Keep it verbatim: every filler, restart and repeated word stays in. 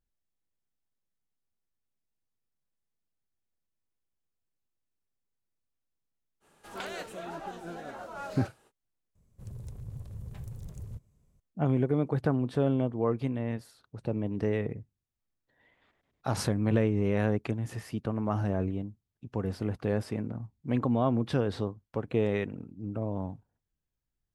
A mí lo que me cuesta mucho del networking es justamente hacerme la idea de que necesito nomás de alguien y por eso lo estoy haciendo. Me incomoda mucho eso porque no.